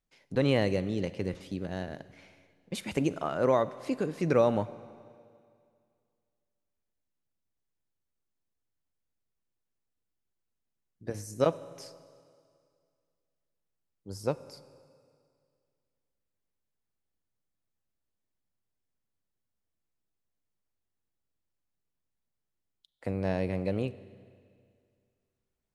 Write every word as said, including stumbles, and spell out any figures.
دنيا جميلة كده، في بقى مش محتاجين آه، رعب، في في دراما. بالظبط. بالظبط. كان كان جميل.